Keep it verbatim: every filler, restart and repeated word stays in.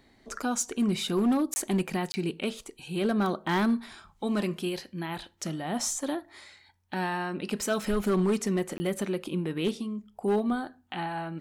podcast in de show notes en ik raad jullie echt helemaal aan om er een keer naar te luisteren. Um, ik heb zelf heel veel moeite met letterlijk in beweging komen. Um,